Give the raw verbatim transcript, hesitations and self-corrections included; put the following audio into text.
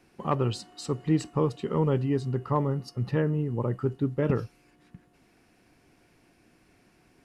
others, so please post your own ideas in the comments and tell me what I could do better.